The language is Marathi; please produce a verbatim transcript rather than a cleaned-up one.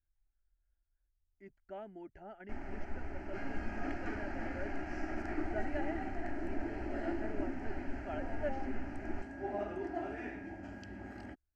इतका मोठा आणि क्लिष्ट प्रकल्प झाली आहे. मला तर वाटतं काळजीच असते.